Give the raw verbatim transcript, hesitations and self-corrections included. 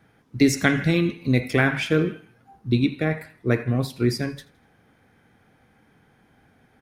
It is contained in a clamshell digipack like most recent